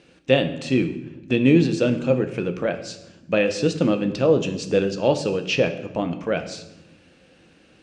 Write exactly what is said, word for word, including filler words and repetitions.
Then, two, the news is uncovered for the press by a system of intelligence that is also a check upon the press.